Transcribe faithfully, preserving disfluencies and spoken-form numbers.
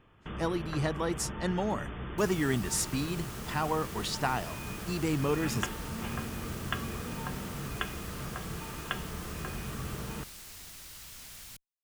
L E D headlights, and more. Whether you're into speed, power, or style, eBay Motors has...